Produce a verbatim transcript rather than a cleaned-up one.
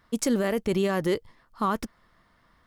நீச்சல் வேற தெரியாது. ஆத்து